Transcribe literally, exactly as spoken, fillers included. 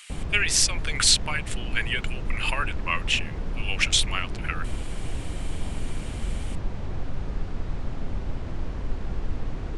There is something spiteful and yet open-hearted about you, Aloysius smiled to her.